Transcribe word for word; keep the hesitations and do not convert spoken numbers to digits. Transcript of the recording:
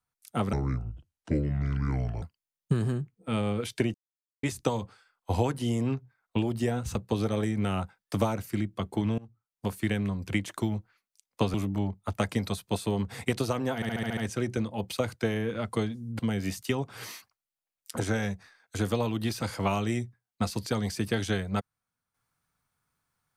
A vravím, pol milióna. Mm-hmm. štyristo hodín ľudia sa pozerali na tvár Filipa Kunu vo firemnom tričku, po službu a takýmto spôsobom. Je to za mňa aj, aj, aj celý ten obsah, to je, ako som aj zistil, že, že veľa ľudí sa chváli na sociálnych sieťach, že na